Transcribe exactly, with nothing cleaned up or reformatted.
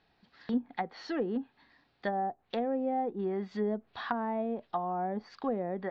At three, the area is pi r squared